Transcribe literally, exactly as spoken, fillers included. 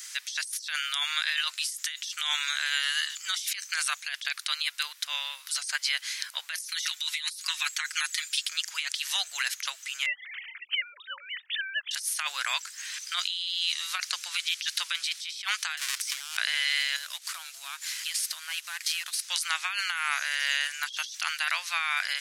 przestrzenną, logistyczną, no świetne zaplecze. Kto nie był, to w zasadzie obecność obowiązkowa tak na tym pikniku, jak i w ogóle w Chałpinie przez cały rok. No i warto powiedzieć, że to będzie dziesiąta edycja e, okrągła. Jest to najbardziej rozpoznawalna e, nasza sztandarowa e,